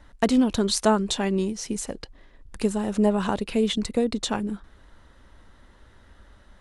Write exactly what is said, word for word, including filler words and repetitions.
"I do not understand Chinese," he said, "because I have never had occasion to go to China."